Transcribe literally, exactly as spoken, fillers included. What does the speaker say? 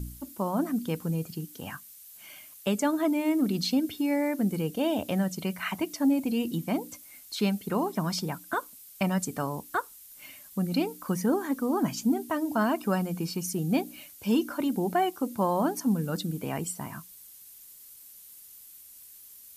쿠폰 함께 보내드릴게요. 애정하는 우리 지엠피어 분들에게 에너지를 가득 전해드릴 이벤트 지엠피로 영어 실력 업, 에너지도 업! 오늘은 고소하고 맛있는 빵과 교환해 드실 수 있는 베이커리 모바일 쿠폰 선물로 준비되어 있어요.